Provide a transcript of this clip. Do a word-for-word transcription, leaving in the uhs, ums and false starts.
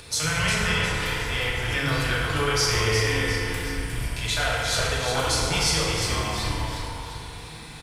Solamente eh, pretendo que los clubes eh, que ya, ya tengo buenos indicios